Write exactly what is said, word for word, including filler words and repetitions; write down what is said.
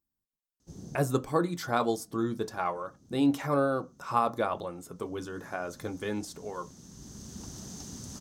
As the party travels through the tower, they encounter hobgoblins that the wizard has convinced or